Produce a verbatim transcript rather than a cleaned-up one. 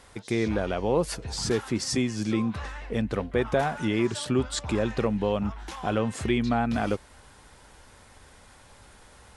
Kehl a la voz, Sefi Sizzling en trompeta, Yair Slutsky al trombón, Alon Freeman a los